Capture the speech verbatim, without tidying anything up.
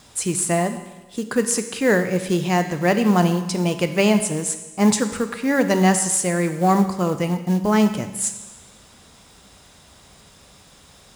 he said, he could secure if he had the ready money to make advances and to procure the necessary warm clothing and blankets.